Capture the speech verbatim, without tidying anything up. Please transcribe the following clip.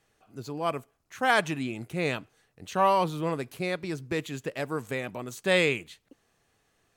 There's a lot of tragedy in camp, and Charles is one of the campiest bitches to ever vamp on a stage.